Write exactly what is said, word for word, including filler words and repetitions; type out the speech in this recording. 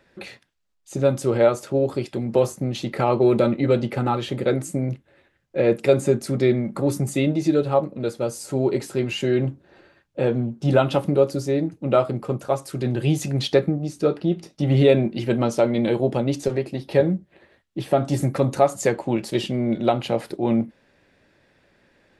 sind dann zuerst hoch Richtung Boston, Chicago, dann über die kanadische Grenzen, äh, Grenze zu den großen Seen, die sie dort haben. Und das war so extrem schön, ähm, die Landschaften dort zu sehen und auch im Kontrast zu den riesigen Städten, die es dort gibt, die wir hier, in, ich würde mal sagen, in Europa nicht so wirklich kennen. Ich fand diesen Kontrast sehr cool zwischen Landschaft und